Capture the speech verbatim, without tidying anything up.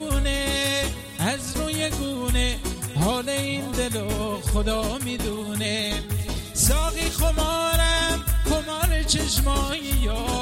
از روی گونه حال این دل و خدا میدونه. ساقی خمارم خمار چشمایی